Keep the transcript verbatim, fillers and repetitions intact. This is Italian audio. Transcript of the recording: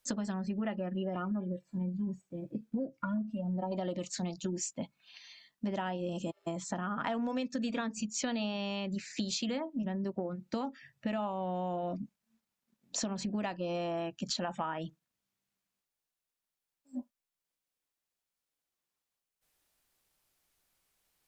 poi sono sicura che arriveranno le persone giuste e tu anche andrai dalle persone giuste. Vedrai che sarà, è un momento di transizione difficile, mi rendo conto, però sono sicura che, che ce la fai.